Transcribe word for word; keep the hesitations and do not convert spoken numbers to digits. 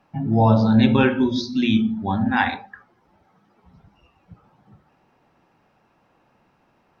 Was unable to sleep one night.